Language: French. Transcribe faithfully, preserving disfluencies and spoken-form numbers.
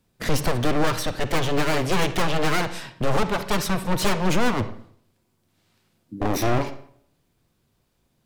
Christophe Deloire, secrétaire général et directeur général de Reporters sans frontières, bonjour. Bonjour.